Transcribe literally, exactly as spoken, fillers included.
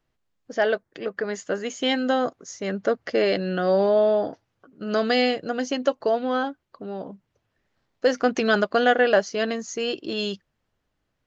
O sea, lo, lo que me estás diciendo, siento que no, no me, no me siento cómoda, como pues continuando con la relación en sí y